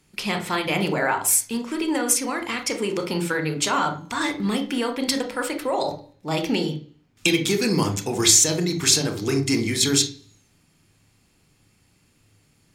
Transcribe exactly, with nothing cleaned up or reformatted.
can't find anywhere else, including those who aren't actively looking for a new job, but might be open to the perfect role, like me. In a given month, over seventy percent of LinkedIn users